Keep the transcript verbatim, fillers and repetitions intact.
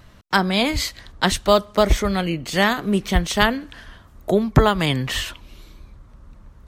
A més, es pot personalitzar mitjançant complements.